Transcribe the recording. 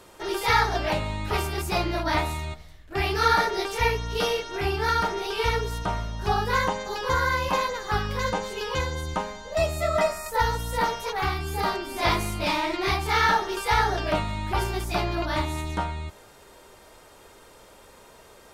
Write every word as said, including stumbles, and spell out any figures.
We celebrate Christmas in the West. Bring on the turkey, bring on the yams, cold apple pie and hot country hams. Mix it with salsa to add some zest, and that's how we celebrate Christmas in the West.